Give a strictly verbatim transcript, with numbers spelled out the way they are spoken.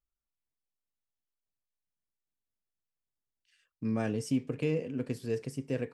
Vale, sí, porque lo que sucede es que si te